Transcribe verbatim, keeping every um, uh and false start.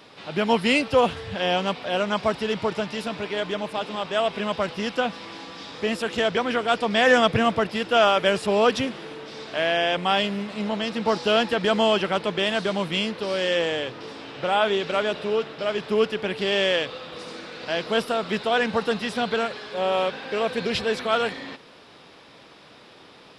Abbiamo vinto, è una, era una partita importantissima perché abbiamo fatto una bella prima partita. Penso che abbiamo giocato meglio na prima partita verso oggi, eh, ma in, in momenti importanti abbiamo giocato bene, abbiamo vinto e bravi, bravi, a tutti, bravi tutti perché eh, questa vittoria è importantissima per, uh, per la fiducia della squadra.